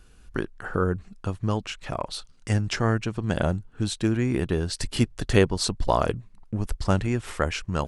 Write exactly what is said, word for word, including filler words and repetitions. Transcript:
herd of milch cows in charge of a man whose duty it is to keep the table supplied with plenty of fresh milk.